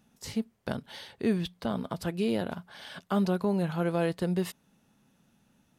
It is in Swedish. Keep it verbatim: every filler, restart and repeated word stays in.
tippen utan att agera. Andra gånger har det varit en bef-